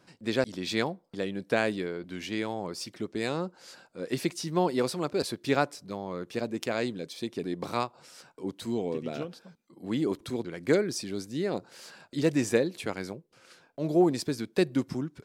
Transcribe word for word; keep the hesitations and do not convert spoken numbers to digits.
Déjà, il est géant, il a une taille de géant cyclopéen. Euh, effectivement, il ressemble un peu à ce pirate dans euh, Pirates des Caraïbes, là, tu sais, qui a des bras autour, euh, bah, Jones, oui, autour de la gueule, si j'ose dire. Il a des ailes, tu as raison. En gros, une espèce de tête de poulpe